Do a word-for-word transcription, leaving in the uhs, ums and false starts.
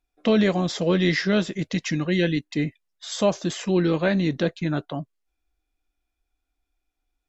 La tolérance religieuse était une réalité, sauf sous le règne d'Akhénaton.